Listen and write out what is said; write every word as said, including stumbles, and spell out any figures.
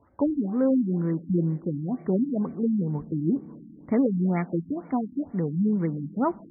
Cũng nhận lương vì người nhìn trẻ kém ra mức lương mười một tỷ. Thể loại nhạc của các ca khúc đều nghiêng về nhạc rock,